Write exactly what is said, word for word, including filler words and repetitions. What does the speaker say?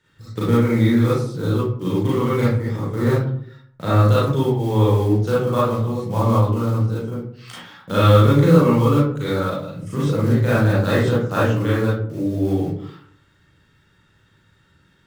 تقنيات انجليزي بس، دكتور كل اللي كان فيه حرفيا. آه، تاخده و- وتسافر بعد ما تخلص معاملة على طول هنا تسافر. آه، غير كده أنا بقولك، آه، فلوس أمريكا يعني هتعيشك، هتعيش ولادك و